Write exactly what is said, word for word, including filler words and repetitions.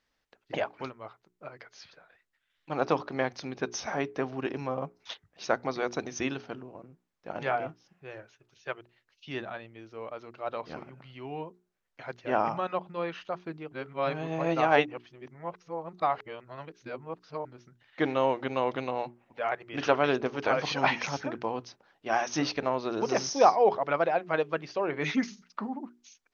Ja. Kohle macht, äh, ganz wieder. Man hat auch gemerkt, so mit der Zeit, der wurde immer, ich sag mal so, er hat seine Seele verloren. Der Anime. Ja, ja, ja, ja, das ist ja mit vielen Anime so. Also gerade auch ja. so Yu-Gi-Oh! Hat ja, ja immer noch neue Staffeln, die Revival äh, ja, ja. so am Tag gehen. Man wird selber schauen müssen. Genau, genau, genau. Der Anime Mittlerweile, der wird einfach nur die Karten gebaut. Ja, das sehe ich genauso. Das und der früher auch, aber da war, der, war, der, war die Story wenigstens gut.